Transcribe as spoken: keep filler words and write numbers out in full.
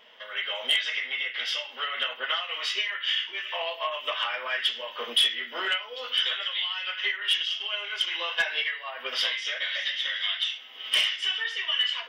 There we go. Music and media consultant Bruno Del Bernardo is here with all of the highlights. Welcome to you, Bruno. Another live appearance. You're spoiling us. We love having you here live with us. Thank you guys. Thanks very much. So first we want to talk